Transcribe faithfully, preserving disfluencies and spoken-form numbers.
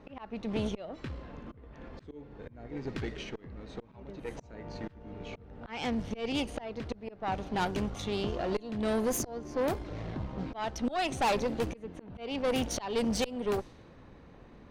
Very happy to be here. So Nagin is a big show, you know, so how much it excites you to do this show? I am very excited to be a part of Nagin three, a little nervous also, but more excited because it's a very very challenging role.